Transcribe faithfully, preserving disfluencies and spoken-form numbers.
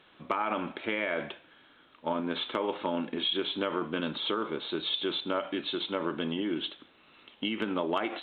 bottom pad on this telephone has just never been in service. It's just not, it's just never been used. Even the light